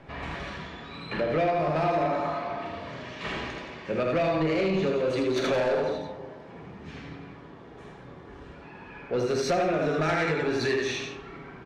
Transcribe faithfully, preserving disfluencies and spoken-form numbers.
In the Brahma, the Brahma, the angel as he was called, was the son of the Maggid of Bezich.